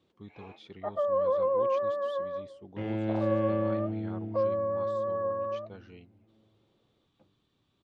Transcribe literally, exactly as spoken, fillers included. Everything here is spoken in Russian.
испытывать серьезную озабоченность в связи с угрозой, создаваемой оружием массового уничтожения.